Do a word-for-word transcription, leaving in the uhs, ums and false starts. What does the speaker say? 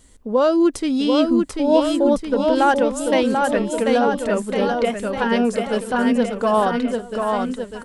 Woe to ye Woe who pour forth the blood of saints and gloat over the death pangs of the sons of God.